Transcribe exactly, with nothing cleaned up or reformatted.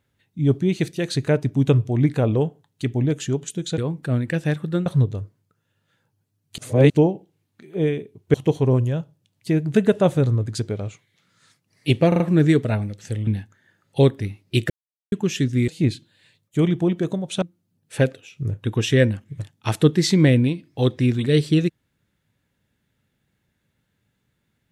η οποία είχε φτιάξει κάτι που ήταν πολύ καλό και πολύ αξιόπιστο εξαρτητό. Κανονικά θα έρχονταν. Φτιάχνονταν. Και θα αυτό ε, οκτώ χρόνια και δεν κατάφεραν να την ξεπεράσουν. Υπάρχουν δύο πράγματα που θέλω. Ναι. Ότι η είκοσι δύο αρχής και όλοι οι υπόλοιποι ακόμα ψάχνουν φέτος, ναι. Το είκοσι ένα. Ναι. Αυτό τι σημαίνει? Ότι η δουλειά έχει ήδη